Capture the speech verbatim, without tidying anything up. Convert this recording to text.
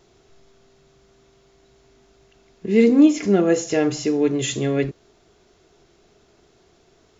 вернись к новостям сегодняшнего дня